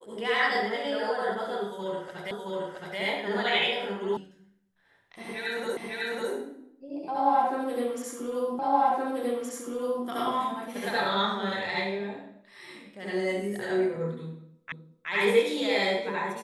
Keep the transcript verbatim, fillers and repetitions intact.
وجه على دماغي اللي هو البطل الخارق، فاكراه اللي هو العيله كانوا كلهم. إيه، اه عارفاه من غير مسكلوب، اه عارفاه من غير مسكلوب، طعمه احمر كده. كان احمر، ايوه. كان لذيذ قوي برضو. عايزاكي تبعتي